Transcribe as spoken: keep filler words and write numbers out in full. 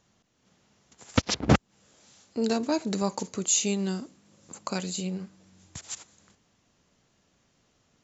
добавь два капучино в корзину